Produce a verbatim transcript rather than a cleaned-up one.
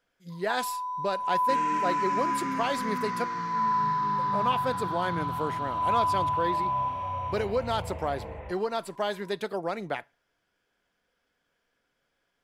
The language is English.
Yes, but I think like it wouldn't surprise me if they took an offensive lineman in the first round. I know that sounds crazy, but it would not surprise me. It would not surprise me if they took a running back